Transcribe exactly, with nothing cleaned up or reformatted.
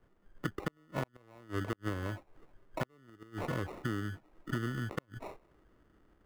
Depending on the language, there are other meters are seen even in French.